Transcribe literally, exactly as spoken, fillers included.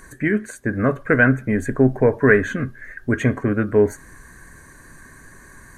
Disputes did not prevent musical cooperation, which included both